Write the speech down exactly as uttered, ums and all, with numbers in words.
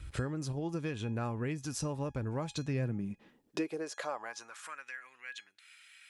Furman's whole division now raised itself up and rushed at the enemy. Dick and his comrades in the front of their own regiment.